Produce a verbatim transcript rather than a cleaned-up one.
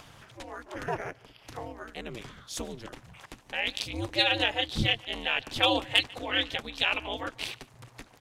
Enemy soldier. Hey, can you get on the headset and uh, tell headquarters that we got him over?